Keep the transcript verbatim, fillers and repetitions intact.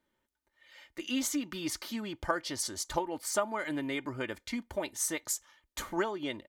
The E C B's Q E purchases totaled somewhere in the neighborhood of two point six trillion